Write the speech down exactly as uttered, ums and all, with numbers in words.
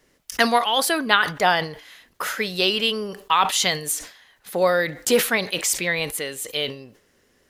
And we're also not done creating options for different experiences in